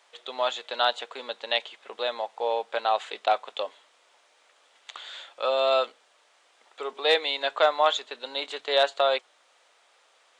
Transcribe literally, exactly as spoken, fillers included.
Tu možete naći ako imate nekih problema oko OpenAlpha i tako to. E, problemi na koje možete da niđete jeste ovaj